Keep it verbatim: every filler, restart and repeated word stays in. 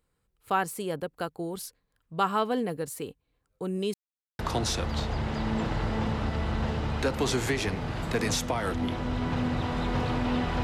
फ़ारसी अदब का कोर्स बहावलनगर से उन्नीस concept. That was a vision that inspired me.